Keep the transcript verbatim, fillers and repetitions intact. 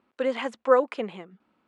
but it has broken him.